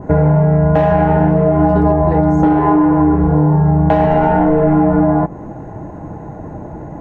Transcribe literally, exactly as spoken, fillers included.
Philiplex.